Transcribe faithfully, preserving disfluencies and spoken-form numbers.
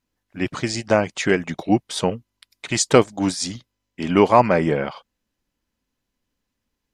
Les présidents actuels du groupe sont Christophe Gauzy et Laurent Mayer.